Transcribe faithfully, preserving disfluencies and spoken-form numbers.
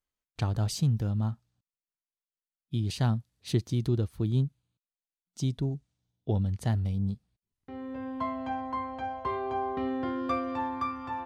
找到信德吗？以上是基督的福音。基督，我们赞美你。